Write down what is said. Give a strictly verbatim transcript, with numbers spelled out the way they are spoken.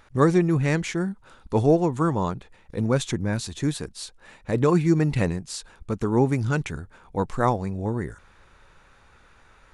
Northern New Hampshire, the whole of Vermont, and western Massachusetts had no human tenants but the roving hunter or prowling warrior.